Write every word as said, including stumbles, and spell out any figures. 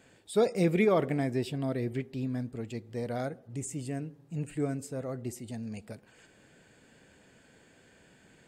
So every organization or every team and project, there are decision influencer or decision maker.